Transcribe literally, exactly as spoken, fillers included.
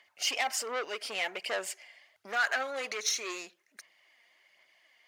She absolutely can, because not only did she